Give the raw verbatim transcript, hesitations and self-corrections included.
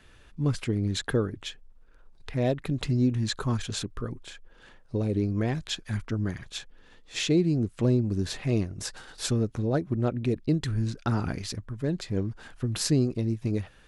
Mustering his courage, Tad continued his cautious approach, lighting match after match, shading the flame with his hands so that the light would not get into his eyes and prevent him from seeing anything ahead.